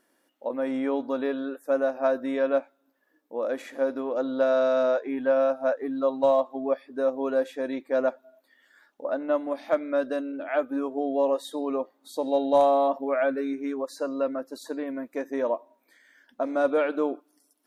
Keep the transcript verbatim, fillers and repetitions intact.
ومن يضلل فلا هادي له وأشهد أن لا إله إلا الله وحده لا شريك له وأن محمدا عبده ورسوله صلى الله عليه وسلم تسليما كثيرا. أما بعد،